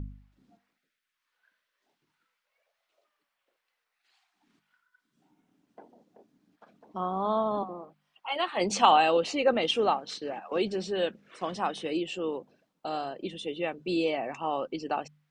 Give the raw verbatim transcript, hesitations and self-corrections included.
哦，哎，那很巧哎，我是一个美术老师哎，我一直是从小学艺术，呃，艺术学院毕业，然后一直到